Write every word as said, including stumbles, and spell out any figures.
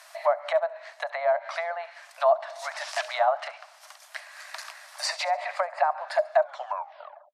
given that they are clearly not rooted in reality. The suggestion, for example, to implement